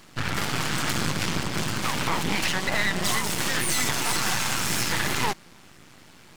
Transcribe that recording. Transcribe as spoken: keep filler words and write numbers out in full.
Mission ends in